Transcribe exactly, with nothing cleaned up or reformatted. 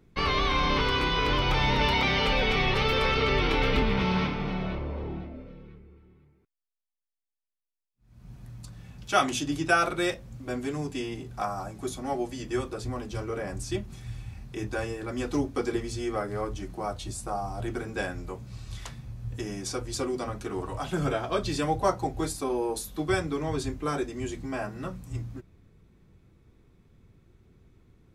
Ciao amici di chitarre, benvenuti a, in questo nuovo video da Simone Gianlorenzi e dalla mia troupe televisiva che oggi qua ci sta riprendendo e vi salutano anche loro. Allora, oggi siamo qua con questo stupendo nuovo esemplare di Music Man